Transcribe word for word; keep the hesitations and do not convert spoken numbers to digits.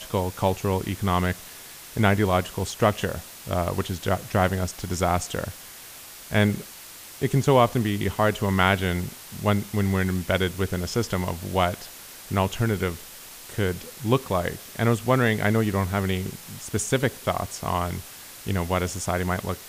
cultural, economic, and ideological structure, uh, which is dri- driving us to disaster. And it can so often be hard to imagine when, when we're embedded within a system of what an alternative could look like. And I was wondering, I know you don't have any specific thoughts on, you know, what a society might look